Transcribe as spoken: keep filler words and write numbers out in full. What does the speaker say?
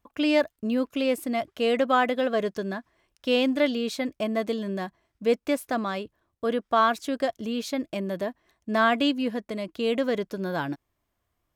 Cochlear ന്യൂക്ലിയസിന് കേടുപാടുകൾ വരുത്തുന്ന കേന്ദ്ര ലീഷൻ എന്നതിൽ നിന്ന് വ്യത്യസ്തമായി, ഒരു പാർശ്വിക ലീഷൻ എന്നത് നാഡീവ്യൂഹത്തിന് കേടുവരുത്തുന്നതാണ്.